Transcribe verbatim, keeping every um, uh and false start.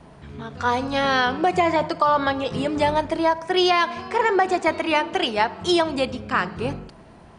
Makanya Mbak Caca tuh kalau manggil Iem jangan teriak-teriak. Karena Mbak Caca teriak-teriak, Iem jadi kaget.